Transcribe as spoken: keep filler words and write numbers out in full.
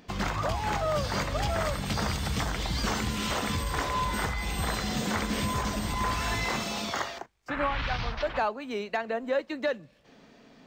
Xin hoan chào mừng tất cả quý vị đang đến với chương trình